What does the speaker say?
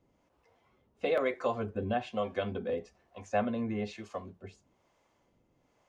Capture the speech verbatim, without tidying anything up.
Feerick covered the national gun debate, examining the issue from the perspective